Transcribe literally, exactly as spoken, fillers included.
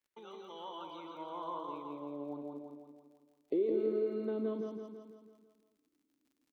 إنما